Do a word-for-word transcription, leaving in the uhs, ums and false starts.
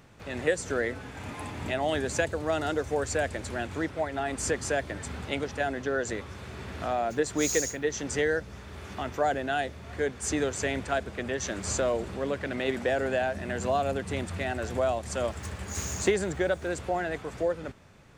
in history, and only the second run under four seconds, ran three point nine six seconds, Englishtown, New Jersey. Uh, this weekend, the conditions here on Friday night could see those same type of conditions. So we're looking to maybe better that, and there's a lot of other teams can as well. So season's good up to this point. I think we're fourth in the